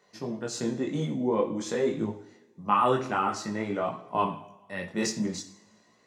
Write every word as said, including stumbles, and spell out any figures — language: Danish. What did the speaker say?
Der sendte E U og U S A jo meget klare signaler om, at Vesten ville